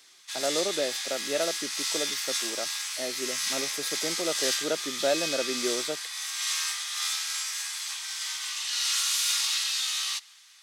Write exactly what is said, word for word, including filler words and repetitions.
Alla loro destra vi era la più piccola di statura, esile, ma allo stesso tempo la creatura più bella e meravigliosa